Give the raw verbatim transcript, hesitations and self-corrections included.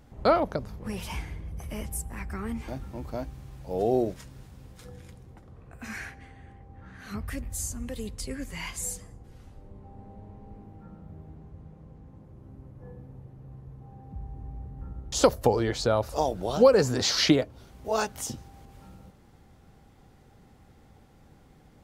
Oh, got the... Wait, it's back on. Okay, okay. Oh. How could somebody do this? So full of yourself. Oh, what? What is this shit? What?